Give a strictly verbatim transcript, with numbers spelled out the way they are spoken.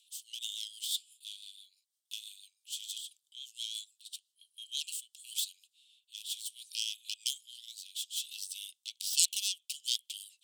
for many years. Um, and she's just a really just a, a wonderful person. And she's with a, a new organization. She is the executive director